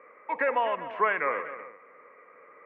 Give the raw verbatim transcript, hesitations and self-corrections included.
Pokemon Trainer.